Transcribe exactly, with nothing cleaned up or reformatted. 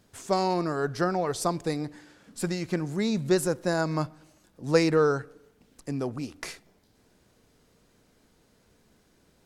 phone or a journal or something so that you can revisit them later in the week.